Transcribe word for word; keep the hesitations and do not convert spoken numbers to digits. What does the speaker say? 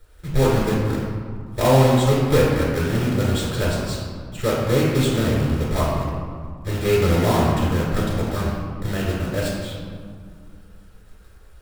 Importantly, following so quick after many better successes, struck great dismay into the party, and gave an alarm to their principal colonel, commanding of Essex.